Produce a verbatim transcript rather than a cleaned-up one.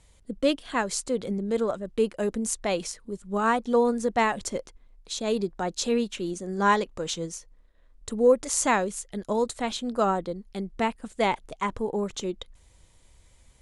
The big house stood in the middle of a big open space with wide lawns about it, shaded by cherry trees and lilac bushes. Toward the south, an old-fashioned garden, and back of that the apple orchard.